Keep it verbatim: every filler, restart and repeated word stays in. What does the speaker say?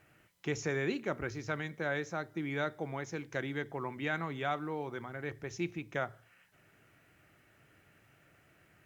que se dedica precisamente a esa actividad como es el Caribe colombiano, y hablo de manera específica